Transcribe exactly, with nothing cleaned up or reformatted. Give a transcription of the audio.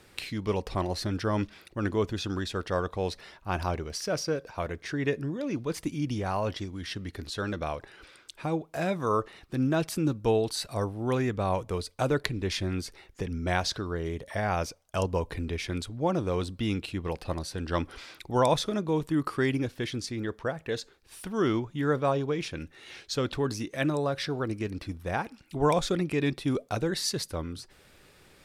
cubital tunnel syndrome. We're going to go through some research articles on how to assess it, how to treat it, and really what's the etiology we should be concerned about. However, the nuts and the bolts are really about those other conditions that masquerade as elbow conditions, one of those being cubital tunnel syndrome. We're also going to go through creating efficiency in your practice through your evaluation. So towards the end of the lecture, we're going to get into that. We're also going to get into other systems